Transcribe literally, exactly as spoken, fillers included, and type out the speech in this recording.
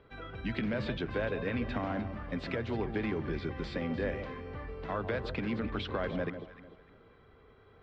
You can message a vet at any time and schedule a video visit the same day. Our vets can even prescribe medication.